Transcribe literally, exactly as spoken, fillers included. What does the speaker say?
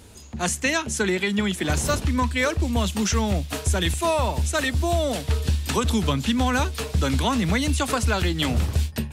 Aster, sur les réunions, il fait la sauce piment créole pour mange-bouchon. Ça l'est fort, ça l'est bon. Retrouve Bonne Piment là, dans une grande et moyenne surface La Réunion.